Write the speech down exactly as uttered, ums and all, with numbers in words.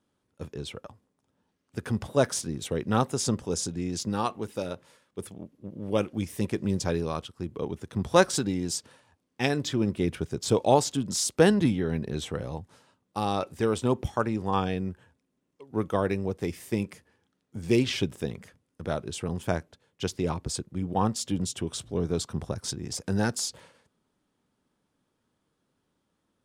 of Israel. The complexities, right? Not the simplicities, not with the with what we think it means ideologically, but with the complexities, and to engage with it. So all students spend a year in Israel. Uh, there is no party line regarding what they think they should think about Israel. In fact, just the opposite. We want students to explore those complexities. And that's